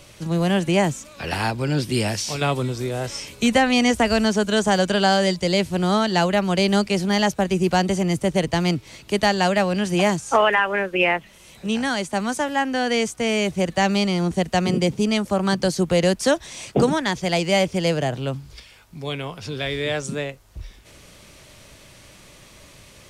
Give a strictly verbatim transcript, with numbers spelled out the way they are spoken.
Muy buenos días. Hola, buenos días. Hola, buenos días. Y también está con nosotros al otro lado del teléfono Laura Moreno, que es una de las participantes en este certamen. ¿Qué tal, Laura? Buenos días. Hola, buenos días. Nino, estamos hablando de este certamen, en un certamen de cine en formato Super ocho. ¿Cómo nace la idea de celebrarlo? Bueno, la idea es de...